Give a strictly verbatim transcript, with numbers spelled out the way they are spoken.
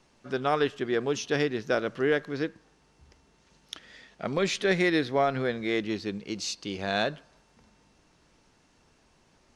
the knowledge to be a mujtahid? Is that a prerequisite? A mujtahid is one who engages in ijtihad.